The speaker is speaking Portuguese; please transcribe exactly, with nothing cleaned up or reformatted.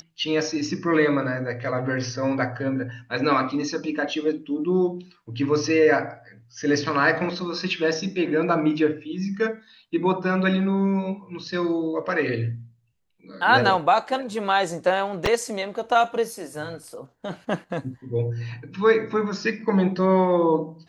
tinha esse, esse problema, né, daquela versão da câmera. Mas não, aqui nesse aplicativo é tudo o que você selecionar, é como se você estivesse pegando a mídia física e botando ali no, no seu aparelho. Ah, é. Não, bacana demais. Então é um desse mesmo que eu estava precisando, só. Muito bom. Foi, foi você que comentou